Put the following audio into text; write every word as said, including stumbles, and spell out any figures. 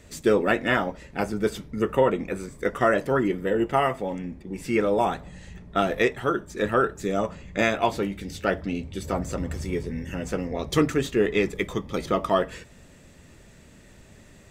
Still, right now, as of this recording, as a card at three is very powerful, and we see it a lot. Uh, it hurts. It hurts, you know. And also, you can strike me just on summon because he is an inherent summon. Well, Twin Twister is a quick play spell card.